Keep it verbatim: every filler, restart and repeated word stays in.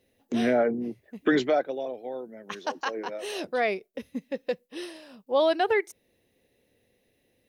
Yeah, and brings back a lot of horror memories, I'll tell you that much. Right. Well, another